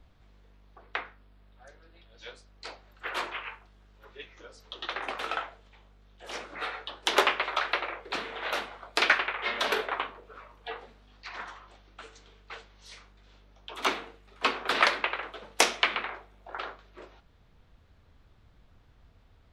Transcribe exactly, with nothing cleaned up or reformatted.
Jetzt. Okay, das.